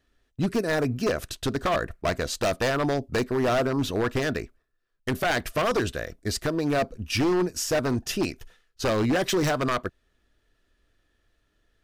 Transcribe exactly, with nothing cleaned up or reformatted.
You can add a gift to the card, like a stuffed animal, bakery items, or candy. In fact, Father's Day is coming up June seventeenth, so you actually have an opportunity